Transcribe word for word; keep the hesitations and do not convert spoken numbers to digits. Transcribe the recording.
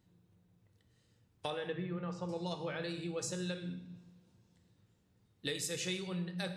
قال نبينا صلى الله عليه وسلم: ليس شيء أكبر